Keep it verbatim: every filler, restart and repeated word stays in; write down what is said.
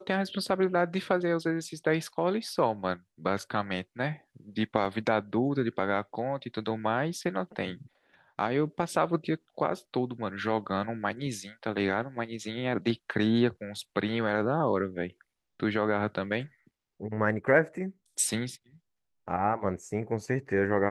tenho a responsabilidade de fazer os exercícios da escola e só, mano. Basicamente, né? De ir pra vida adulta, de pagar a conta e tudo mais, você não tem. Aí eu passava o dia quase todo, mano, jogando um Minezinho, tá ligado? Um Minezinho era de cria com os primos, era da hora, velho. Tu jogava também? O Minecraft? Sim, sim. Ah, mano, sim, com certeza. Eu